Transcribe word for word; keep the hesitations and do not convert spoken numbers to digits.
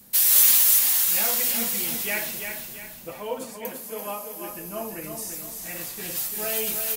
Now we're going to use the injection. The hose is going to fill up with the no rinse, and it's going to spray